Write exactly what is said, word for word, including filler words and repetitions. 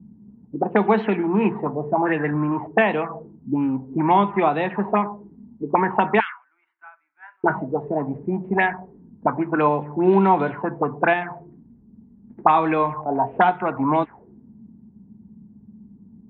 Perché questo è l'inizio, possiamo dire, del ministero di Timoteo ad Efeso, e come sappiamo lui sta vivendo una situazione difficile. Capitolo uno, versetto tre, Paolo ha lasciato a Timoteo